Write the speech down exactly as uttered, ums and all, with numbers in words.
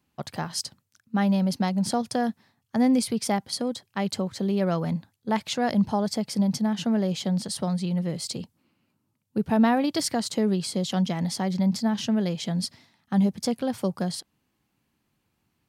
podcast. My name is Megan Salter, and in this week's episode, I talk to Leah Owen, lecturer in politics and international relations at Swansea University. We primarily discussed her research on genocide and international relations and her particular focus